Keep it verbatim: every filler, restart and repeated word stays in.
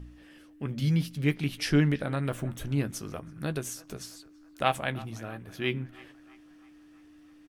und die nicht wirklich schön miteinander funktionieren zusammen. Ne? Das, das darf eigentlich nicht sein. Deswegen